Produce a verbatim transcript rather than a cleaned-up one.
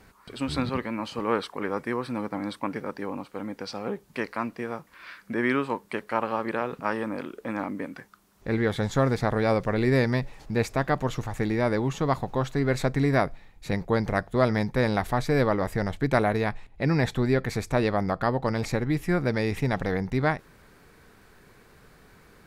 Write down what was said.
Es un sensor que no solo es cualitativo, sino que también es cuantitativo. Nos permite saber qué cantidad de virus o qué carga viral hay en el, en el ambiente. El biosensor desarrollado por el I D M destaca por su facilidad de uso, bajo coste y versatilidad. Se encuentra actualmente en la fase de evaluación hospitalaria en un estudio que se está llevando a cabo con el Servicio de Medicina Preventiva